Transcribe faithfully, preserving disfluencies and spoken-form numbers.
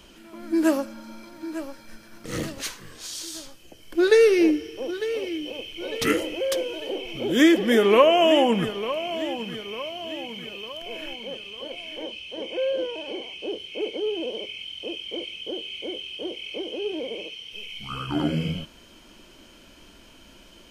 No, no, no. Please, please, please. Leave me alone. Leave me alone.